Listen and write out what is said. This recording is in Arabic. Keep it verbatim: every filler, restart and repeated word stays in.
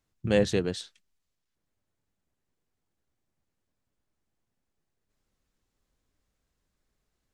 ماشي يا باشا.